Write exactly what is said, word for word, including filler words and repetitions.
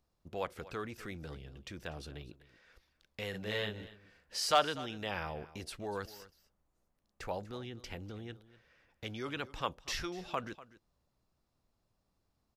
bought for thirty-three million dollars in two thousand eight. And then suddenly now it's worth twelve million dollars, ten million dollars, and you're going to pump two hundred